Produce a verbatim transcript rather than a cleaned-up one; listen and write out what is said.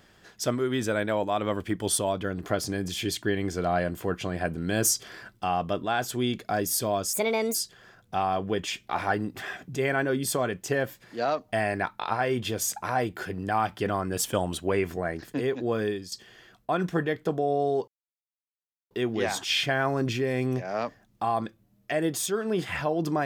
Some movies that I know a lot of other people saw during the press and industry screenings that I unfortunately had to miss. Uh, but last week I saw Synonyms, uh, which I, Dan, I know you saw it at TIFF. Yep. And I just, I could not get on this film's wavelength. It was unpredictable. It was yeah. challenging. Yep. Um, and it certainly held my